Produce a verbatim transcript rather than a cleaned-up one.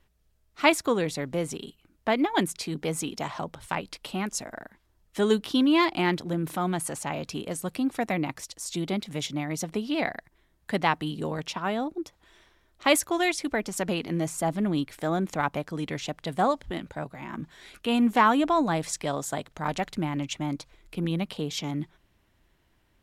High schoolers are busy, but no one's too busy to help fight cancer. The Leukemia and Lymphoma Society is looking for their next Student Visionaries of the Year. Could that be your child? High schoolers who participate in this seven-week philanthropic leadership development program gain valuable life skills like project management, communication,